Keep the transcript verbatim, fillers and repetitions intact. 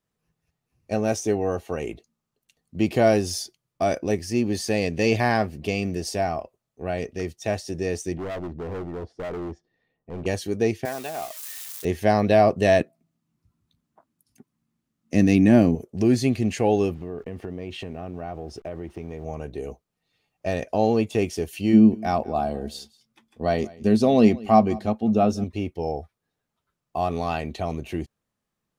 unless they were afraid. Because, uh, like Z was saying, they have gamed this out, right? They've tested this. They do all these behavioral studies. And guess what they found out? They found out that, and they know, losing control over information unravels everything they want to do. And it only takes a few outliers, right? There's only probably a couple dozen people online telling the truth.